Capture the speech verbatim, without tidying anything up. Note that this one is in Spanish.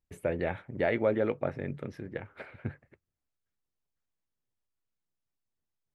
Está ya, ya igual ya lo pasé, entonces ya.